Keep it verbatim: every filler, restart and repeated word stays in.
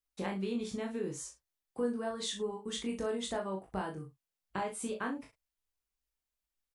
Kein wenig nervös. Quando ela chegou, o escritório estava ocupado. Als sie an